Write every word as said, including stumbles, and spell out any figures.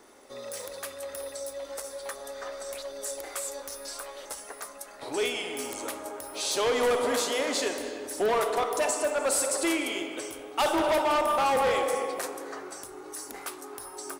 Please show your appreciation for contestant number sixteen, Anupama Mawin.